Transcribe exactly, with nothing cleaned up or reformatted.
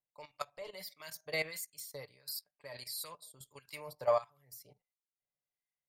Con papeles más breves y serios, realizó sus últimos trabajos en cine.